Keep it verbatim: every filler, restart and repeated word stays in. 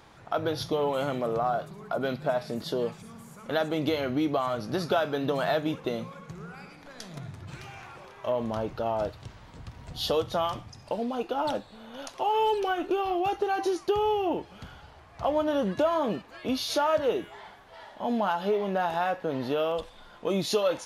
I've been scoring with him a lot. I've been passing too. And I've been getting rebounds. This guy been doing everything. Oh my god. Showtime. Oh my god. Oh my god. What did I just do? I wanted to dunk. He shot it. Oh my, I hate when that happens, yo. When you so excited.